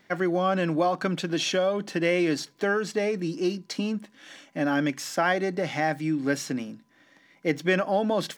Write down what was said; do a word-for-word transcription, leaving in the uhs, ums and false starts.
Everyone, and welcome to the show. Today is Thursday the eighteenth, and I'm excited to have you listening. It's been almost